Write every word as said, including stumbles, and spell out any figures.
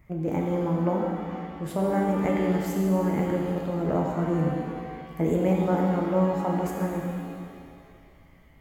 بأمام الله يصلى من أجل نفسه ومن أجل الآخرين. الإيمان بأن الله خلصنا من